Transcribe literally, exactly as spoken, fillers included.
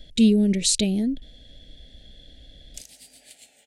Do you understand?